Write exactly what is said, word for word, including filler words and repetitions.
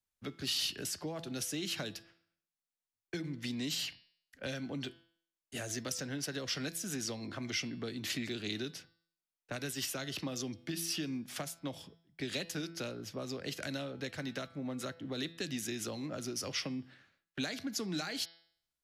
wirklich äh, scored. Und das sehe ich halt irgendwie nicht. Ähm, und ja, Sebastian Hoeneß hat ja auch schon letzte Saison, haben wir schon über ihn viel geredet. Da hat er sich, sage ich mal, so ein bisschen fast noch gerettet. Das war so echt einer der Kandidaten, wo man sagt, überlebt er die Saison? Also ist auch schon vielleicht mit so einem leicht